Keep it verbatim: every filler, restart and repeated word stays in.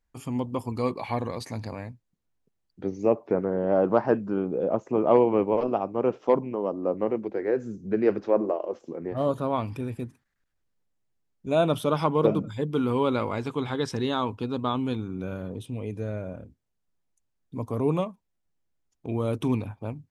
في المطبخ والجو يبقى حر اصلا كمان. بالظبط يعني. الواحد اصلا اول ما بيولع نار الفرن ولا نار البوتاجاز الدنيا بتولع اصلا يعني. اه طبعا كده كده. لا انا بصراحه برضو طب بحب اللي هو لو عايز اكل حاجه سريعه وكده بعمل آه، اسمه ايه ده، مكرونه وتونه، فاهم.